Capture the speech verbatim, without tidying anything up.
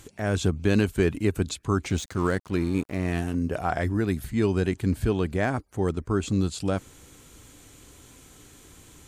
as a benefit if it's purchased correctly, and I really feel that it can fill a gap for the person that's left